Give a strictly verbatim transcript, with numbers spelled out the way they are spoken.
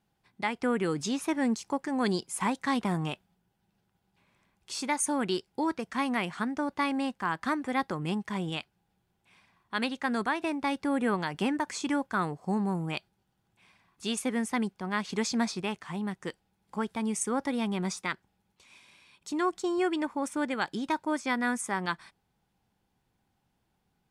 大統領 ジーセブン 帰国後に再会談へ。岸田総理、大手海外半導体メーカー幹部らと面会へ。アメリカのバイデン大統領が原爆資料館を訪問へ。ジーセブン サミットが広島市で開幕。こういったニュースを取り上げました。昨日金曜日の放送では飯田浩司アナウンサーが